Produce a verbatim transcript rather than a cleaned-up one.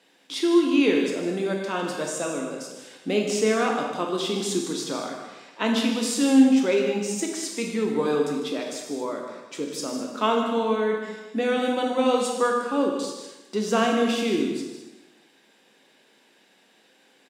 Two years on the New York Times bestseller list made Sarah a publishing superstar, and she was soon trading six-figure royalty checks for trips on the Concorde, Marilyn Monroe's fur coats, designer shoes.